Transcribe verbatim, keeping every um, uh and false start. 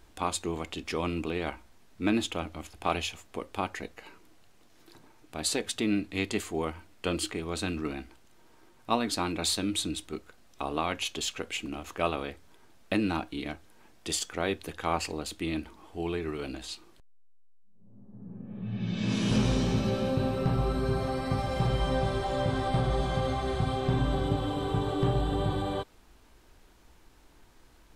passed over to John Blair, minister of the parish of Portpatrick. By sixteen eighty-four, Dunsky was in ruin. Alexander Simpson's book, A Large Description of Galloway, in that year described the castle as being wholly ruinous.